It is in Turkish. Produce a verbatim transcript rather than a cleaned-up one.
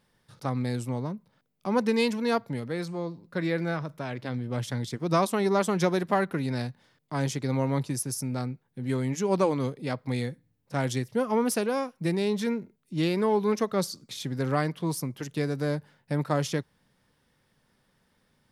tam mezun olan. Ama Danny Ainge bunu yapmıyor. Beyzbol kariyerine hatta erken bir başlangıç yapıyor. Daha sonra yıllar sonra Jabari Parker yine aynı şekilde Mormon Kilisesi'nden bir oyuncu. O da onu yapmayı tercih etmiyor. Ama mesela Danny Ainge'in yeğeni olduğunu çok az kişi bilir. Ryan Toulson. Türkiye'de de hem karşıya